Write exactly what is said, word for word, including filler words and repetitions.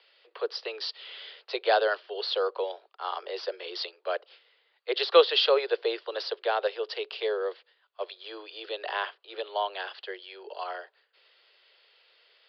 puts things together in full circle um, is amazing. But it just goes to show you the faithfulness of God, that He'll take care of, of you even af- even long after you are